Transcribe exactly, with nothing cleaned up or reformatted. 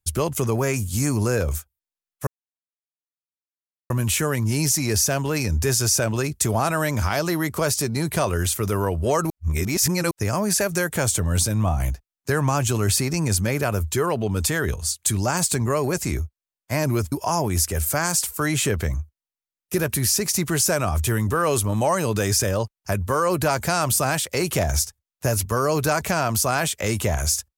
It's built for the way you live. From ensuring easy assembly and disassembly to honoring highly requested new colors for their award-winning, they always have their customers in mind. Their modular seating is made out of durable materials to last and grow with you. And with you always get fast, free shipping. Get up to sixty percent off during Burrow's Memorial Day sale at burrow dot com slash ACAST. That's burrow dot com slash ACAST.